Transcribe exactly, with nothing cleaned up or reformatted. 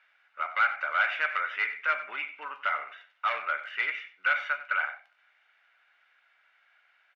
La planta baixa presenta vuit portals, el d'accés descentrat.